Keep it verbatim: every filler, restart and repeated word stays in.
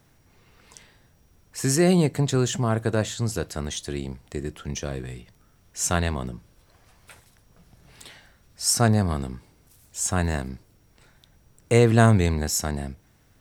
"Sizi en yakın çalışma arkadaşınızla tanıştırayım," dedi Tuncay Bey. "Sanem Hanım." Sanem Hanım, Sanem. Evlen benimle Sanem.